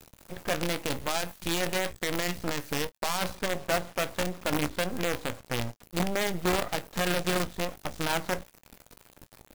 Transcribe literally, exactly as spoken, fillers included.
करने के बाद किए गए पेमेंट में से पाँच से दस परसेंट कमीशन ले सकते हैं। इनमें जो अच्छा लगे उसे अपना सकते